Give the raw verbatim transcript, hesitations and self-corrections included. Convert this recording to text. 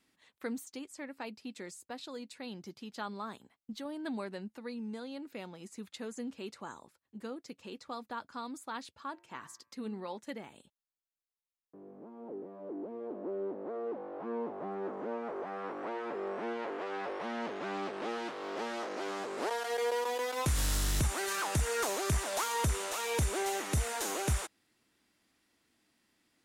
From state-certified teachers specially trained to teach online, join the more than three million families who've chosen K twelve. Go to K twelve dot com slash podcast to enroll today.